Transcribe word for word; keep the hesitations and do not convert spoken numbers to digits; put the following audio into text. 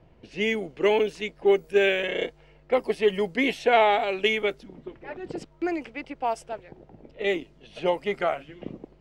zi u bronzi kod, kako se, Ljubiša Livac. Kada će spomenik biti postavljen? Ej, Zoki kaži mi.